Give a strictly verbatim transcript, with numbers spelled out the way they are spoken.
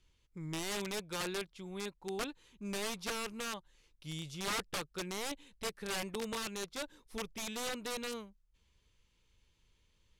में उ'नें गालढ़-चूहें कोल नेईं जा'रना की जे ओह् टक्कने ते खरैंढू मारने च फुर्तीले होंदे न।